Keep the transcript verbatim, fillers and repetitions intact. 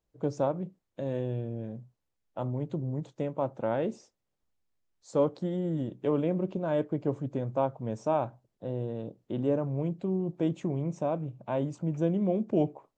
época, sabe? É, há muito, muito tempo atrás. Só que eu lembro que na época que eu fui tentar começar, é, ele era muito pay to win, sabe? Aí isso me desanimou um pouco.